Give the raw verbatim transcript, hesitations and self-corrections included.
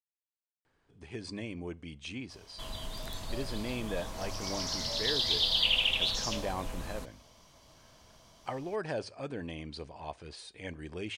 His name would be Jesus. It is a name that, like the one who bears it, has come down from heaven. Our Lord has other names of office and relation